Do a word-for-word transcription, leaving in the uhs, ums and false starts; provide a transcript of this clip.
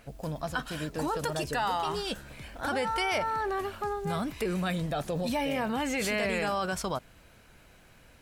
この朝日ビートイットのラジオの時に食べて、あ、なるほどね、なんてうまいんだと思って。いやいやマジで左側がそば